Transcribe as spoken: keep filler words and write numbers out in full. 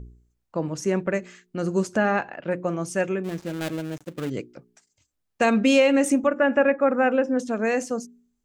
como siempre, nos gusta reconocerlo y mencionarlo en este proyecto. También es importante recordarles nuestras redes sociales.